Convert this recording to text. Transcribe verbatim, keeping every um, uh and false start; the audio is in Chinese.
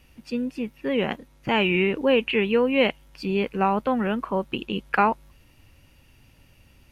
经济资源在于位置优越及劳动人口比例高。